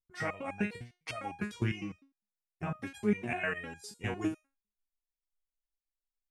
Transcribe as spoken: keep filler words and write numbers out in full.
travel and they can travel between, you know, between areas, you know, with